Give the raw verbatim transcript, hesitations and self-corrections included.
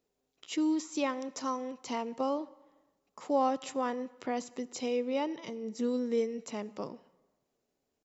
Chu Siang Tong Temple, Kuo Chuan Presbyterian and Zu Lin Temple.